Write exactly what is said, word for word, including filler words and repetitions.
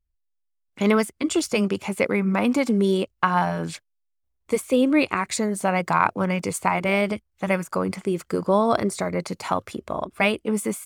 And it was interesting because it reminded me of the same reactions that I got when I decided that I was going to leave Google and started to tell people, right? It was the